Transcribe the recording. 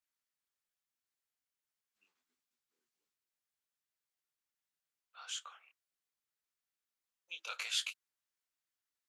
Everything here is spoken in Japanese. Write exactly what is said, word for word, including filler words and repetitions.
確かに。見た景色。